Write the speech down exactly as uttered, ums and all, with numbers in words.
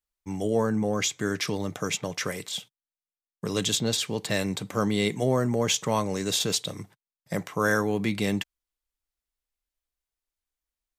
more and more spiritual and personal traits. Religiousness will tend to permeate more and more strongly the system, and prayer will begin to